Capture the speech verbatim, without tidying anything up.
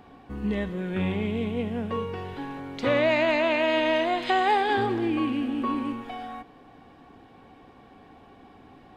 never end. Tell me